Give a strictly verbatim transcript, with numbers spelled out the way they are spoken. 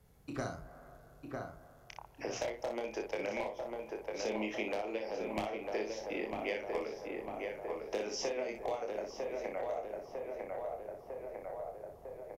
Exactamente, tenemos semifinales el martes y el miércoles, y el miércoles, tercera y cuarta, tercera y cuarta.